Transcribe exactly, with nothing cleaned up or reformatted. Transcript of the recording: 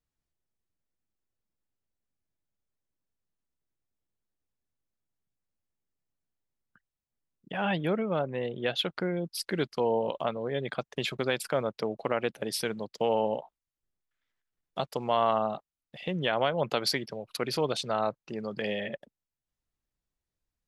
いやー、夜はね、夜食作ると、あの、親に勝手に食材使うなって怒られたりするのと、あとまあ、変に甘いもの食べ過ぎても太りそうだしなっていうので、